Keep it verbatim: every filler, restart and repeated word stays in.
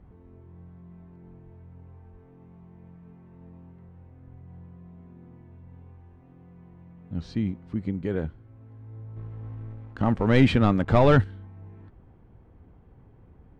Let's see if we can get a confirmation on the color.